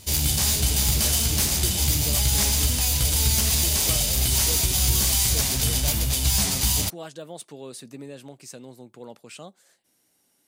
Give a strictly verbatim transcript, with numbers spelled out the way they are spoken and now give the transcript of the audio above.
Bon courage d'avance pour euh, ce déménagement qui s'annonce donc pour l'an prochain.